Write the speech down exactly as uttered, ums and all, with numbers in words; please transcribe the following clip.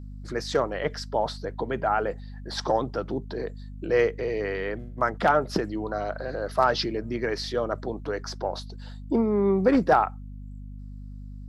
riflessione ex post e come tale sconta tutte le eh, mancanze di una eh, facile digressione appunto ex post. In verità